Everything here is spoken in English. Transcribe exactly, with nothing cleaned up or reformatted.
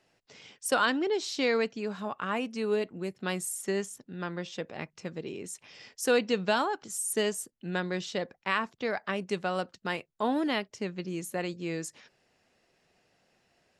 So, I'm going to share with you how I do it with my S I S membership activities. So, I developed S I S membership after I developed my own activities that I use